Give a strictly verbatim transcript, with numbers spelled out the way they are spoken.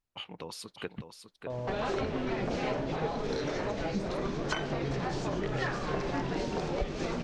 متوسط كده متوسط كده.